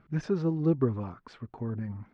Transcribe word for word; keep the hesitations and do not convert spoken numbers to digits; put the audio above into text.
This is a LibriVox recording.